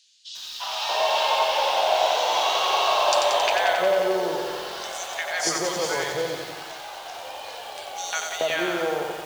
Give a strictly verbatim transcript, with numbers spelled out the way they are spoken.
Quero dizer para vocês, caminho